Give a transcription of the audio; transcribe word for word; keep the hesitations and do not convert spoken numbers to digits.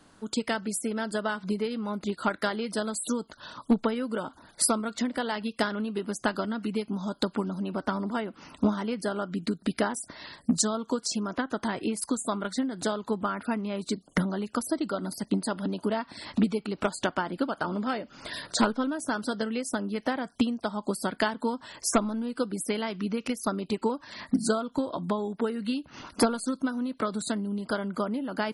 उठेका विषयमा जवाफ दिँदै मन्त्री खड्काले जलस्रोत उपयोग र संरक्षणका लागि कानूनी व्यवस्था गर्न विधेयक महत्वपूर्ण हुने बताउनुभयो। उहाँले जलविद्युत विकास, जलको क्षमता तथा यसको संरक्षण र जलको बाँडफाँड न्यायोचित ढंगले कसरी गर्न सकिन्छ भन्ने कुरा विधेयकले प्रश्न पारेको बताउनुभयो। छलफलमा सांसदहरूले संघीयता र तीन तहको सरकारको समन्वयको विषयलाई विधेयकले समेटेको, जलको बहुउपयोगी, जलस्रोतमा हुने प्रदूषण न्यूनीकरण गर्ने लगायत